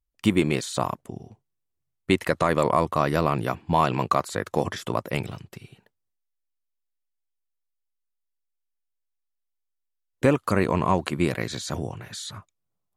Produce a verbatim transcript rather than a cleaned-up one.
Kivimies saapuu. Pitkä taival alkaa jalan ja maailman katseet kohdistuvat Englantiin. Telkkari on auki viereisessä huoneessa.